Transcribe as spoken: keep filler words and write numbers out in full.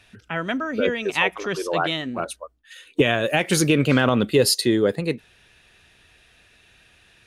I remember hearing Actress Again. Last one. Yeah, Actress Again came out on the P S two. I think it